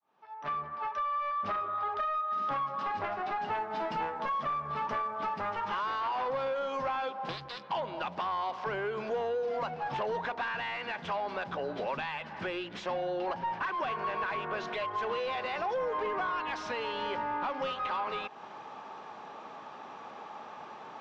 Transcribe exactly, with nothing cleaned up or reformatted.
Bathroom wall, talk about anatomical, well that beats all. And when the neighbours get to hear, they'll all be right to see, and we can't even